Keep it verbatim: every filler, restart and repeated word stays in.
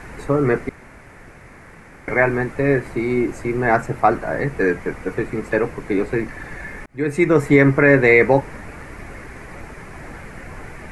Eso me realmente sí, sí me hace falta, ¿eh? te, te, te soy sincero, porque yo soy, yo he sido siempre de box